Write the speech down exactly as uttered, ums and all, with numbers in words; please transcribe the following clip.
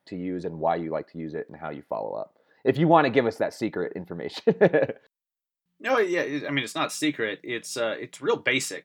to use and why you like to use it and how you follow up. If you want to give us that secret information. No, yeah, I mean, it's not secret. It's uh, it's real basic.